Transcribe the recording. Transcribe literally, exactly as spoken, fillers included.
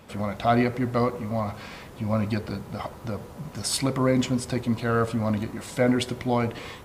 If you want to tidy up your boat, you want to you want to get the, the, the, the slip arrangements taken care of, you want to get your fenders deployed,